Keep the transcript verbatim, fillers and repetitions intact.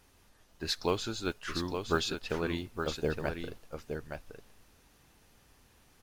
Discloses the true discloses versatility, the true versatility of, their of their method.